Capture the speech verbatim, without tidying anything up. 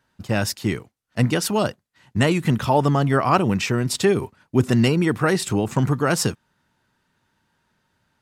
Podcast Q. And guess what? Now you can call them on your auto insurance too with the Name Your Price tool from Progressive.